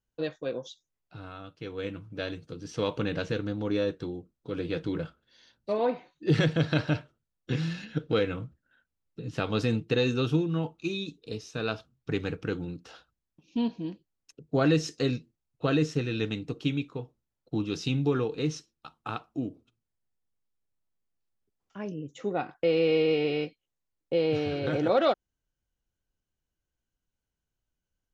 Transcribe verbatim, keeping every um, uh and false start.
de fuegos. Ah, qué bueno. Dale, entonces te voy a poner a hacer memoria de tu colegiatura. Hoy, Bueno, pensamos en tres, dos, uno y esa es la primera pregunta. ¿Cuál es el, cuál es el elemento químico cuyo símbolo es A U? ay, lechuga. Eh, eh, el oro.